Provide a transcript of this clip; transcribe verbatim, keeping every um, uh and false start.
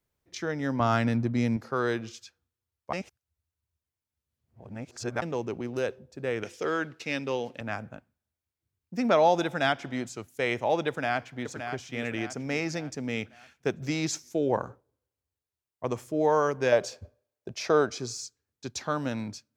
picture in your mind and to be encouraged by the candle that we lit today, the third candle in Advent. You think about all the different attributes of faith, all the different attributes different of Christianity. Attributes, it's amazing to me that these four are the four that the church is determined